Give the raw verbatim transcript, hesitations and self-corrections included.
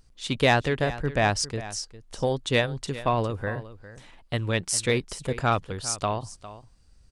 She gathered up her baskets, told Jem to follow her, and went straight to the cobbler's stall.